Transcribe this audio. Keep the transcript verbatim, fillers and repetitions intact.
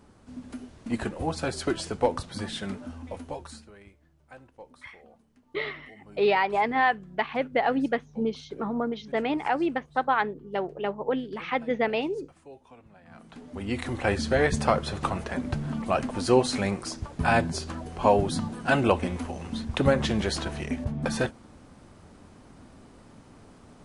You can also switch the box position of box three and box four. يعني انا بحب قوي بس مش هم مش زمان قوي بس طبعا لو لو هقول لحد زمان where you can place various types of content like resource links, ads, polls and login forms to mention just a few.